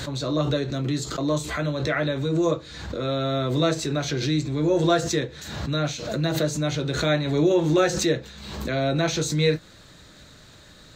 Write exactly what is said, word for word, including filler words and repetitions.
Аллах дает нам ризк. Аллах субхану ва та'аля, в Его э, власти наша жизнь, в Его власти наш нафас, наше дыхание, в Его власти э, наша смерть.